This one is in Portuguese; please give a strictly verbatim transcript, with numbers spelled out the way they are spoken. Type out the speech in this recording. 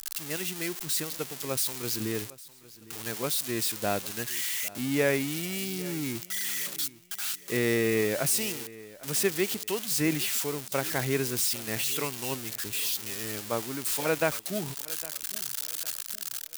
menos de meio por cento da população brasileira. Um negócio desse, o dado, né? E aí, é, assim, você vê que todos eles foram para carreiras assim, né, astronômicas, é, bagulho fora da curva.